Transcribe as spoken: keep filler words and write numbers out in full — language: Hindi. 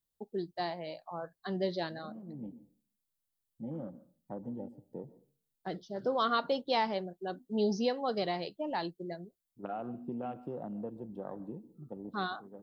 वो खुलता है और अंदर जाना होता है। नहीं नहीं नहीं मैम, हर दिन जा सकते हो। अच्छा, तो वहां पे क्या है, मतलब म्यूजियम वगैरह है क्या लाल किला में? लाल किला के अंदर जब जाओगे मतलब जैसे हाँ।